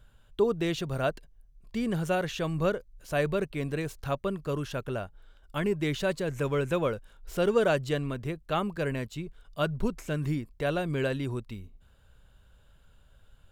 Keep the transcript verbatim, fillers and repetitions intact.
तो देशभरात तीन हजार शंभर सायबर केंद्रे स्थापन करू शकला आणि देशाच्या जवळजवळ सर्व राज्यांमध्ये काम करण्याची अद्भुत संधी त्याला मिळाली होती.